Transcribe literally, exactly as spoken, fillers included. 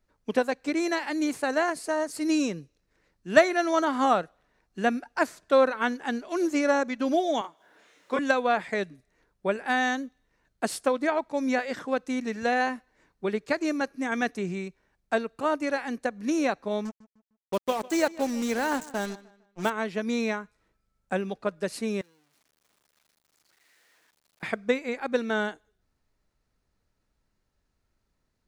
متذكرين أني ثلاث سنين ليلا ونهار لم أفتر عن أن أنذر بدموع كل واحد. والآن أستودعكم يا إخوتي لله ولكلمة نعمته القادرة أن تبنيكم وتعطيكم ميراثا مع جميع المقدسين. أحبائي، قبل ما